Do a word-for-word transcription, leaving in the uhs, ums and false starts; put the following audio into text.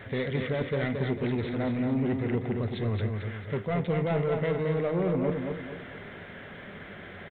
e riflettere anche su quelli che saranno i numeri per l'occupazione. Per quanto riguarda la perdita del lavoro,